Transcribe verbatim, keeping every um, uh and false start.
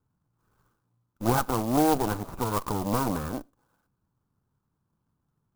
We have to live in a historical moment